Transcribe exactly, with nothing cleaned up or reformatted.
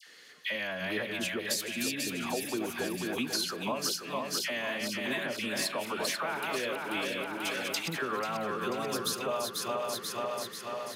And I had to get speeds, and hopefully within weeks or months. And we had to install the track it. We tinkered around with building some stuff.